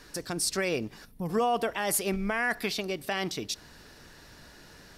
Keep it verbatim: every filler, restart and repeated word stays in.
a constraint, rather as a marketing advantage.